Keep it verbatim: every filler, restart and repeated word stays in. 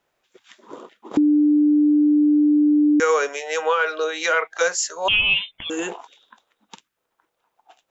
Сделай минимальную яркость.